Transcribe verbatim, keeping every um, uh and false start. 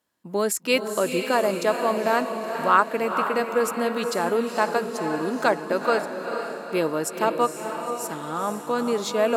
बसकेंत अधिकाऱ्यांच्या पंगडान वांकडे तिकडे प्रस्न विचारून ताका झोडून काडटकच वेवस्थापक सामको निरशेलो.